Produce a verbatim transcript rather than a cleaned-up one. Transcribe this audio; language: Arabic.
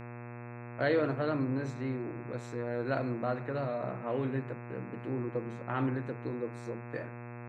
ايوه انا فعلا من الناس دي، بس لا من بعد كده هقول اللي انت بت- بتقوله ده، بز- هعمل اللي انت بتقوله ده بالظبط يعني.